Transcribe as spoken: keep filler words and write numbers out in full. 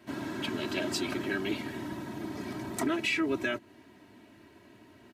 Turn that down so you can hear me. I'm not sure what that